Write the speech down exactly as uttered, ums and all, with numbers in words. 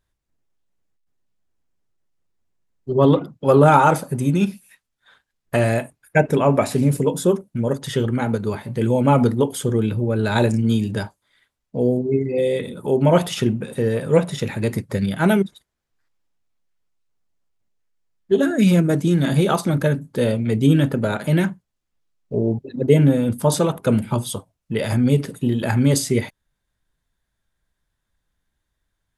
والله والله عارف اديني. آه خدت الاربع سنين في الاقصر، ما رحتش غير معبد واحد اللي هو معبد الاقصر اللي هو اللي على النيل ده. و... وما رحتش الب... آه، رحتش الحاجات التانية انا. لا، هي مدينة، هي اصلا كانت آه، مدينة تبع قنا، وبعدين انفصلت كمحافظة لأهمية للأهمية السياحية.